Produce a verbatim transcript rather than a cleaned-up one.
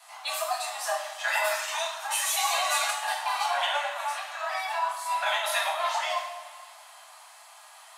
Il faut que tu nous aides. Je rien du tout. Je suis ici. Amina ? Amina, c'est bon. Oui.